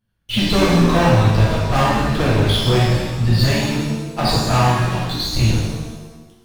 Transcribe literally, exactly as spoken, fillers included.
She told the colonel that a pound of clothes were the same as a pound of steel.